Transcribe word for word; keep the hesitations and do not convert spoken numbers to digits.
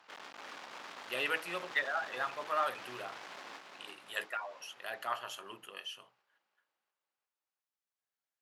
Y era divertido porque era, era un poco la aventura y, y el caos, era el caos absoluto eso.